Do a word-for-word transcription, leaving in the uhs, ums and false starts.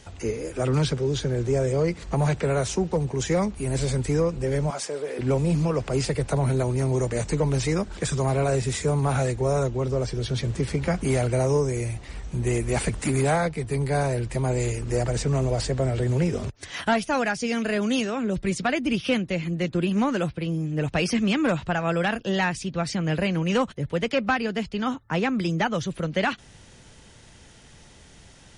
Eh, la reunión se produce en el día de hoy, vamos a esperar a su conclusión y en ese sentido debemos hacer lo mismo los países que estamos en la Unión Europea. Estoy convencido que se tomará la decisión más adecuada de acuerdo a la situación científica y al grado de, de, de afectividad que tenga el tema de, de aparecer una nueva cepa en el Reino Unido. A esta hora siguen reunidos los principales dirigentes de turismo de los, de los países miembros para valorar la situación del Reino Unido después de que varios destinos hayan blindado sus fronteras